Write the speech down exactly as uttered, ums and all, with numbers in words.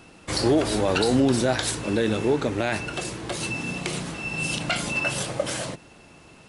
gỗ và gỗ mun ra, còn đây là gỗ cẩm lai.